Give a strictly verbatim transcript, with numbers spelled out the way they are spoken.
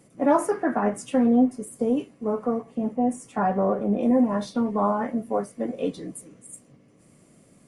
It also provides training to state, local, campus, tribal, and international law enforcement agencies.